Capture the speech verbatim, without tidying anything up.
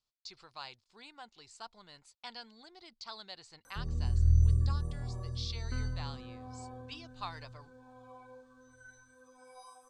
to provide free monthly supplements and unlimited telemedicine access with doctors that share your values. Be a part of a